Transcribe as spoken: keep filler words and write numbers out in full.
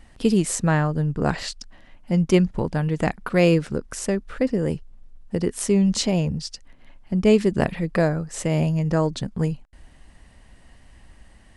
Kitty smiled and blushed, and dimpled under that grave look so prettily that it soon changed, and David let her go, saying indulgently,